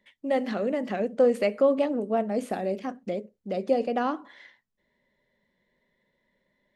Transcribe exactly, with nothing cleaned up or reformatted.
Nên thử, nên thử, tôi sẽ cố gắng vượt qua nỗi sợ để thăm để để chơi cái đó.